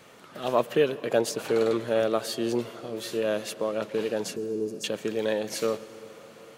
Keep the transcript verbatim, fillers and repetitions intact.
I've, I've played against a few of them uh, last season. Obviously, uh, Sparta I played against Sheffield United, so